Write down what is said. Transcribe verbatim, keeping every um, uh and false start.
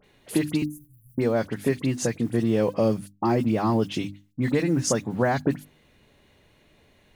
fifty video after fifteen second video of ideology. You're getting this like rapid